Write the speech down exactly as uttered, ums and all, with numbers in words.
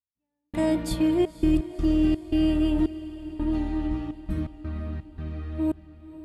的剧情。